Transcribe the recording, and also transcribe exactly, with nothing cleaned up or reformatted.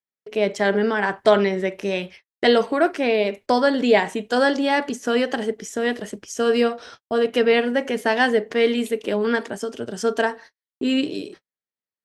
que echarme maratones, de que te lo juro que todo el día, así todo el día, episodio tras episodio tras episodio, o de que ver de que sagas de pelis, de que una tras otra, tras otra, y y